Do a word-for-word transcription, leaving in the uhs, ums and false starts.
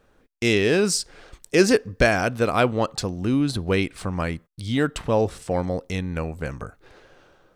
is, is it bad that I want to lose weight for my year twelve formal in November?